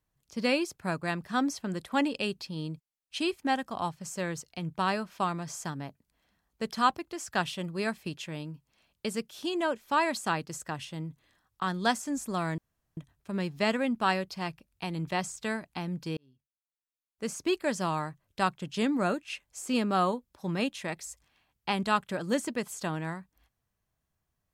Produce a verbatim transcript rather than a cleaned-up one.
Today's program comes from the twenty eighteen Chief Medical Officers and Biopharma Summit. The topic discussion we are featuring is a keynote fireside discussion on lessons learned from a veteran biotech and investor M D. The speakers are Doctor Jim Roach, C M O, Pulmatrix, and Doctor Elizabeth Stoner,